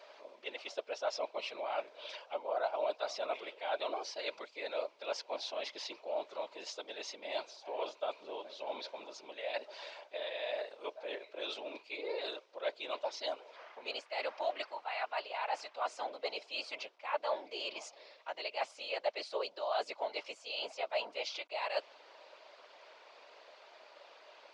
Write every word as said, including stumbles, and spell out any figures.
benefício da prestação continuada. Agora, onde está sendo aplicado, eu não sei, porque né, pelas condições que se encontram aqueles estabelecimentos, todos, tanto dos homens como das mulheres, é, eu presumo que por aqui não está sendo. O Ministério Público vai avaliar a situação do benefício de cada um deles. A Delegacia da Pessoa Idosa e com Deficiência vai investigar a